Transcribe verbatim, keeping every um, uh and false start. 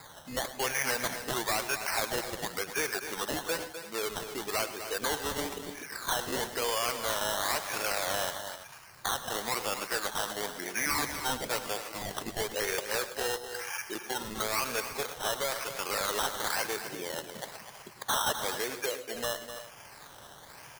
نحن هنا نحكوا بعدد حالات ما زالت مريضة، نحكوا بالعدد التناظري. حاليا توا عندنا عشرة عشرة مرضى مازالوا حاملين بفيروس، خمسة في العيادات، يكون عندنا ست حالات خاطر العشر حالات عادة جيدة.